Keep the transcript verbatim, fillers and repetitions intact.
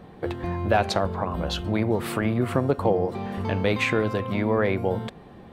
That's our promise. We will free you from the cold and make sure that you are able to